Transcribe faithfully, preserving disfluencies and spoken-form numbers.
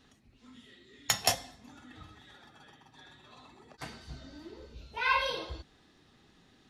Daddy.